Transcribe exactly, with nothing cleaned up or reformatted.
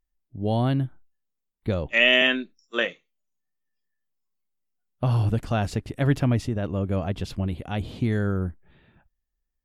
one, go. And play. Oh, the classic. Every time I see that logo, I just want to, I hear